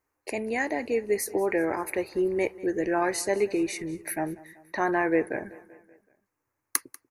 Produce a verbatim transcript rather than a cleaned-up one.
Kenyatta gave this order after he met with a large delegation from Tana River.